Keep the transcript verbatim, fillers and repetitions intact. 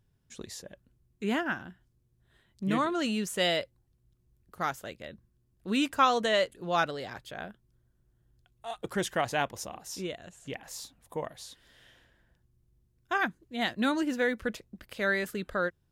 usually sit. Yeah. Normally you sit cross-legged. We called it Wadaliacha. Uh, crisscross applesauce. Yes. Yes, of course. Ah, yeah. Normally he's very pre- precariously perched.